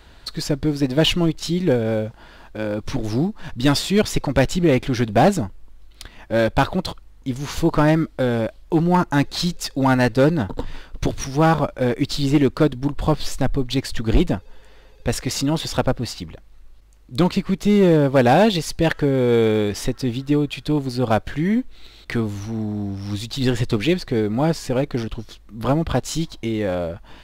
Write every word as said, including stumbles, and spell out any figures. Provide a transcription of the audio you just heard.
Est-ce que ça peut vous être vachement utile euh, euh, pour vous? Bien sûr, c'est compatible avec le jeu de base. Euh, par contre, il vous faut quand même euh, au moins un kit ou un add-on pour pouvoir euh, utiliser le code boolprop snap objects to grid, parce que sinon ce ne sera pas possible. Donc écoutez, euh, voilà, j'espère que cette vidéo tuto vous aura plu, que vous, vous utiliserez cet objet, parce que moi c'est vrai que je le trouve vraiment pratique et euh,